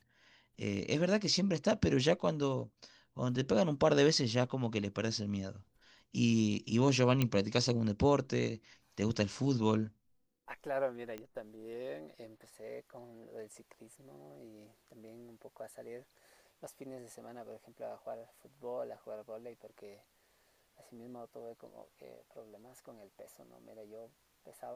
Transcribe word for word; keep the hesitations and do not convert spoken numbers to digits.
Eh, es verdad que siempre está, pero ya cuando, cuando te pegan un par de veces ya como que le perdés el miedo. Y, y vos, Giovanni, ¿practicás algún deporte? ¿Te gusta el fútbol? Ah, claro, mira, yo también empecé con lo del ciclismo y también un poco a salir los fines de semana, por ejemplo, a jugar fútbol, a jugar vóley, porque asimismo tuve como que problemas con el peso, ¿no? Mira, yo pesaba